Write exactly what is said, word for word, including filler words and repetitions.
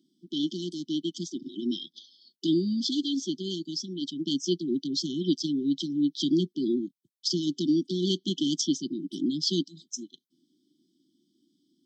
大家都對得出實話啦嘛。咁所以當時都有個心理準備，知道到十一月就會再進一步再更多一啲嘅一次性用品啦，所以都唔知嘅。